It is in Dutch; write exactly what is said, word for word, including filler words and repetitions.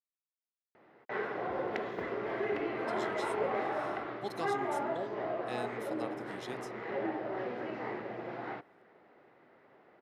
Het is voor podcast doen van Nol en vandaar dat ik hier zit.